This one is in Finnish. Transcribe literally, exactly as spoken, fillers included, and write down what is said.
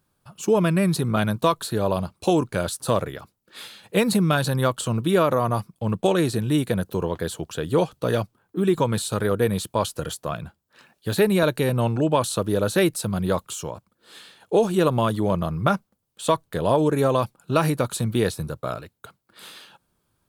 Suomen ensimmäinen taksialan podcast-sarja. Ensimmäisen jakson vieraana on poliisin liikenneturvakeskuksen johtaja, ylikomissario Dennis Pasterstein. Ja sen jälkeen on luvassa vielä seitsemän jaksoa. Ohjelmaa juonan mä, Sakke Lauriala, Lähitaksin viestintäpäällikkö.